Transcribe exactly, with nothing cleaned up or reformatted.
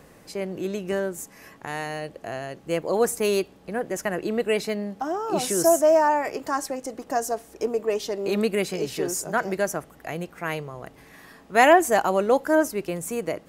illegals, uh, uh, they have overstayed, you know, there's kind of immigration oh, issues. So they are incarcerated because of immigration Immigration issues, issues okay. not because of any crime or what. Whereas uh, our locals, we can see that